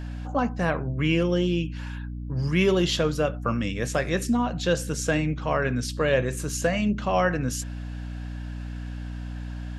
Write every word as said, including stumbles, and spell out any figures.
Like that really, really shows up for me. It's like, it's not just the same card in the spread. It's the same card in the